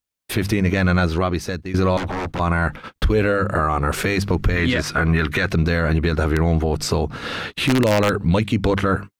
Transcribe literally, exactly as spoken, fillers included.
fifteen again, and as Robbie said, these will all go up on our Twitter or on our Facebook pages, yeah. and you'll get them there and you'll be able to have your own votes. So Hugh Lawler, Mikey Butler,